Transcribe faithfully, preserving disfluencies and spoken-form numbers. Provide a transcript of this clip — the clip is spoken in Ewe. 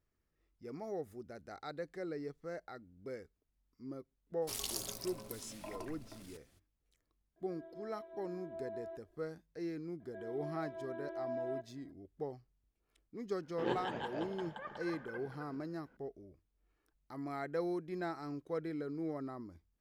Yemewɔ vodada aɖeke le yeƒe agbe me kpɔ tso gbe si gbe wodzi ye. Kpɔnkula kpɔ nu geɖe teƒe eye nu geɖewo hã dzɔ ɖe amewo dzi wòkpɔ. Nudzɔdzɔ la ɖewo nyo eye ɖewo hã menya kpɔ o. Ame aɖewo ɖina aŋkwaɖi le nuwɔna me.